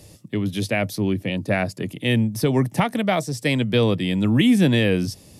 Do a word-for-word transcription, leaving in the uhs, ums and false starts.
It was just absolutely fantastic. And so we're talking about sustainability, and the reason is